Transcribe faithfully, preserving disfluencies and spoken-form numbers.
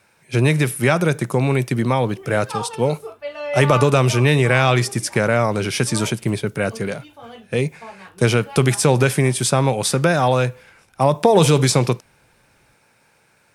Že niekde v jadre tej komunity by malo byť priateľstvo. A iba dodám, že nie je realistické a reálne, že všetci so všetkými sme priatelia. Hej? Takže to by chcel definíciu samo o sebe, ale, ale položil by som to